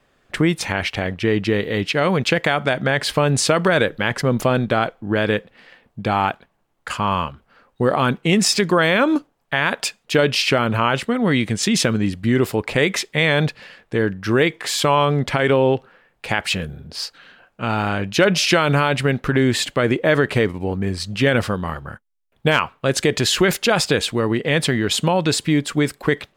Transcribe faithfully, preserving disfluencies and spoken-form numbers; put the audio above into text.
tweets, hashtag J J H O, and check out that MaxFun subreddit, maximum fun dot reddit dot com. We're on Instagram at Judge John Hodgman, where you can see some of these beautiful cakes and their Drake song title captions. Uh, Judge John Hodgman, produced by the ever-capable Miz Jennifer Marmer. Now, let's get to Swift Justice, where we answer your small disputes with quick